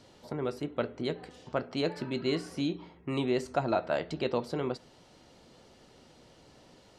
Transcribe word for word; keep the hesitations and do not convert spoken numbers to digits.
Option number C प्रत्यक्ष प्रत्यक्ष विदेशी निवेश कहलाता है। ठीक है, तो ऑप्शन नंबर